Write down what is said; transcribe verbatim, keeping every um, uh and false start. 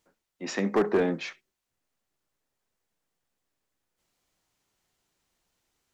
Isso é importante.